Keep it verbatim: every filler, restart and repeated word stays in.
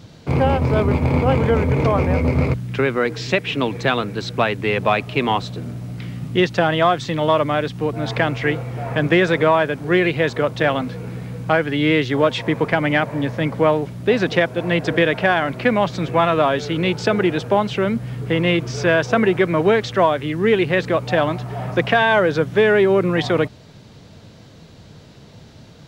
Car, so we, I think we've got a good time now. Trevor, exceptional talent displayed there by Kim Austin. Yes, Tony, I've seen a lot of motorsport in this country, and there's a guy that really has got talent. Over the years, you watch people coming up and you think, well, there's a chap that needs a better car, and Kim Austin's one of those. He needs somebody to sponsor him. He needs uh, somebody to give him a works drive. He really has got talent. The car is a very ordinary sort of